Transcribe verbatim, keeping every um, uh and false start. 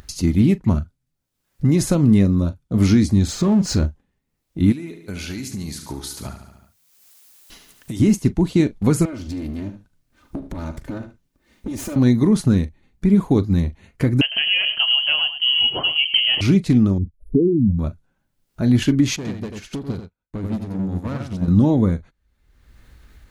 ритма, несомненно, в жизни Солнца или жизни искусства. Есть эпохи возрождения, упадка и самые грустные – переходные, когда жительного, полного, а лишь обещает дать что-то, по-видимому, важное, новое,